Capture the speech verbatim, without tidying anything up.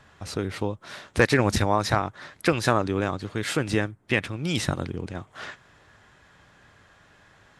所以说，在这种情况下，正向的流量就会瞬间变成逆向的流量。